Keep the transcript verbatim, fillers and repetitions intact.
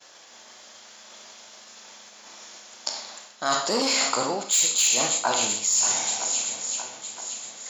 А ты круче, чем Алиса.